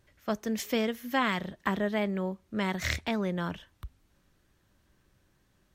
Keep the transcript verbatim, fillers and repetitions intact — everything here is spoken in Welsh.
fod yn ffurf fer ar yr enw Merch Elinor.